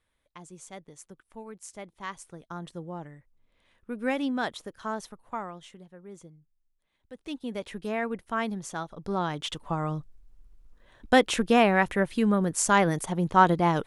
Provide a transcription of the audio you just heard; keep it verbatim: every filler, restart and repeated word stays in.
as he said this, looked forward steadfastly onto the water, regretting much that cause for quarrel should have arisen, but thinking that Tregear would find himself obliged to quarrel. But Tregear, after a few moments' silence, having thought it out,